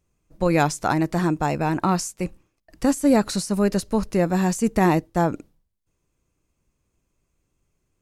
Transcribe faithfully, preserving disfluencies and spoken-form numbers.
pojasta aina tähän päivään asti. Tässä jaksossa voitaisiin pohtia vähän sitä, että